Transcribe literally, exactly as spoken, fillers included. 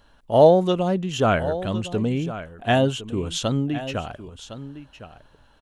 All that I desire All comes to me as to a Sunday child.